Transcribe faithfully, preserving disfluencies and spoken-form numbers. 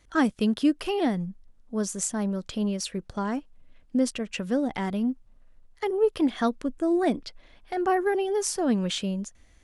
"I think you can," was the simultaneous reply, Mister Travilla adding, "and we can help with the lint and by running the sewing machines.